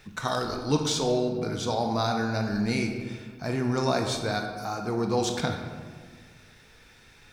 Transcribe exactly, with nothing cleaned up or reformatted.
A car that looks old but is all modern underneath. I didn't realize that uh, there were those kind of